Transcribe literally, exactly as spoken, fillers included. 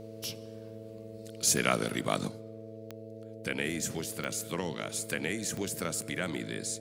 será derribado. Tenéis vuestras drogas, tenéis vuestras pirámides,